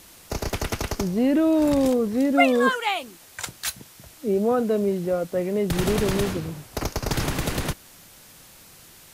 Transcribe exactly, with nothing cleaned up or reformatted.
Zero, zero. Reloading. Iman da mi jata है कि नहीं zero तो नहीं करूँ